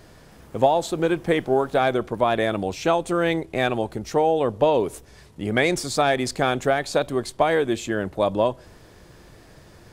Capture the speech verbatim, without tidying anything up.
have all submitted paperwork to either provide animal sheltering, animal control, or both. The Humane Society's contract set to expire this year in Pueblo.